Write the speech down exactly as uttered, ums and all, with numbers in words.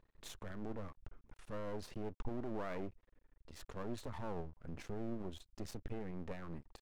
scrambled up. The furs he had pulled away disclosed a hole, and True was disappearing down it.